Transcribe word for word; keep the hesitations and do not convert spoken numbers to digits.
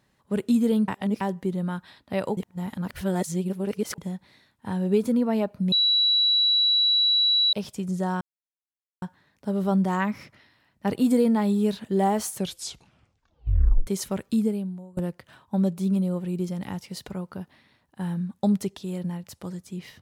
voor iedereen en gaat bieden, maar dat je ook en ik wil zeggen voor de geschiedenis. Uh, we weten niet wat je hebt mee. Echt iets dat, dat we vandaag naar iedereen dat hier luistert. Het is voor iedereen mogelijk om de dingen die over jullie zijn uitgesproken, um, om te keren naar iets positiefs.